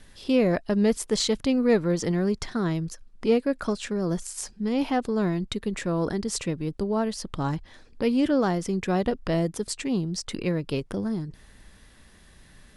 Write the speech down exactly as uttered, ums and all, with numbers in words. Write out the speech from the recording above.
Here, amidst the shifting rivers in early times, the agriculturalists may have learned to control and distribute the water supply by utilizing dried-up beds of streams to irrigate the land.